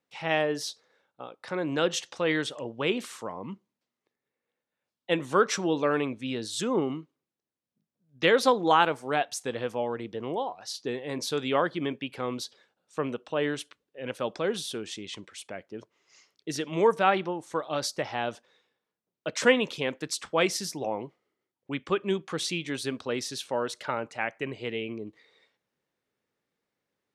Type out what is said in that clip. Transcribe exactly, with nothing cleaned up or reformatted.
has uh, kind of nudged players away from. And virtual learning via Zoom, there's a lot of reps that have already been lost. And, and so the argument becomes, from the players, N F L Players Association perspective, is it more valuable for us to have a training camp that's twice as long? We put new procedures in place as far as contact and hitting and